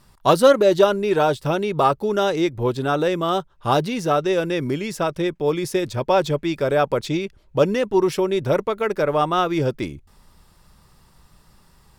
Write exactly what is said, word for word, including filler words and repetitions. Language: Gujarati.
અઝરબૈજાનની રાજધાની બાકુના એક ભોજનાલયમાં હાજીઝાદે અને મિલી સાથે પોલીસે ઝપાઝપી કર્યા પછી બંને પુરુષોની ધરપકડ કરવામાં આવી હતી.